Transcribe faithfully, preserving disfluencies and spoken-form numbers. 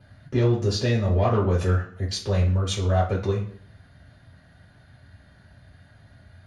"Be able to stay in the water with her," explained Mercer rapidly.